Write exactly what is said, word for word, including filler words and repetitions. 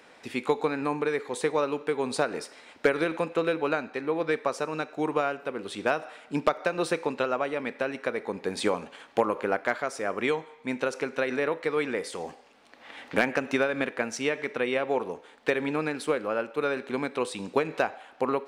Identificó con el nombre de José Guadalupe González. Perdió el control del volante luego de pasar una curva a alta velocidad, impactándose contra la valla metálica de contención, por lo que la caja se abrió, mientras que el trailero quedó ileso. Gran cantidad de mercancía que traía a bordo terminó en el suelo a la altura del kilómetro cincuenta, por lo que